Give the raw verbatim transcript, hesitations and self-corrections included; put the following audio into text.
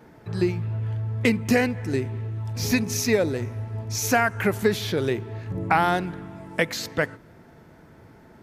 intently, sincerely, sacrificially, and expect.